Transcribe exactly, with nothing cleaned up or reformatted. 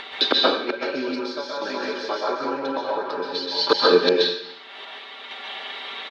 He was assassinated by government operatives.